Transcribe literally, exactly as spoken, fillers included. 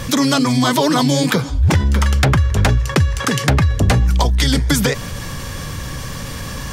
Truna nu mai vor la muncă. Ochii lipiți de